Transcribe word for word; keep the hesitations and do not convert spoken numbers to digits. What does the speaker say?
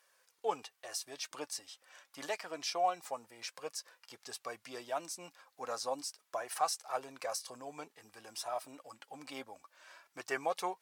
Und es wird spritzig. Die leckeren Schorlen von W. Spritz gibt es bei Bier Jansen oder sonst bei fast allen Gastronomen in Wilhelmshaven und Umgebung. Mit dem Motto